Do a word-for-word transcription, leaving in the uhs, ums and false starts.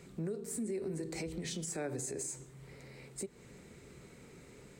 Nutzen Sie unsere technischen Services.